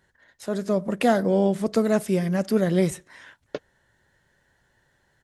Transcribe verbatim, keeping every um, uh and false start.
sobre todo porque hago fotografía de naturaleza.